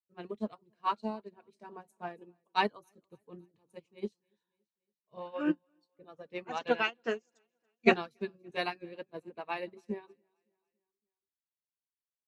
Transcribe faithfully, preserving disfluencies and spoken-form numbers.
Meine Mutter hat auch 'n Kater, den habe ich damals bei 'nem Reitaustritt gefunden tatsächlich. Und genau, seitdem war Also, du der reitest? Ja. genau, ich bin sehr lange geritten, also, mittlerweile nicht mehr.